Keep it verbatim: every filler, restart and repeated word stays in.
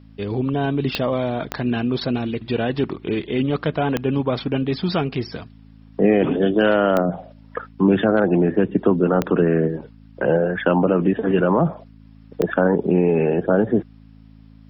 humna milishaa kan naannoo sanaallee jira jedhu eenyu akka ta'an danuu baasuu dandeessu isaan keessa. Ajajaa meeshaa kana gineessee achi toogganaa ture Shaambala Abdiisaa jedhama. Isaanis